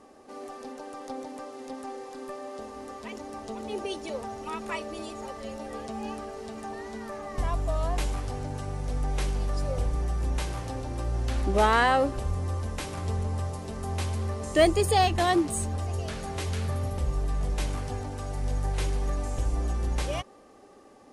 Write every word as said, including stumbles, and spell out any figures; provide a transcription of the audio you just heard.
Ay, konting video. Mga five minutes o three minutes. Tapos, picture. Wow! twenty seconds.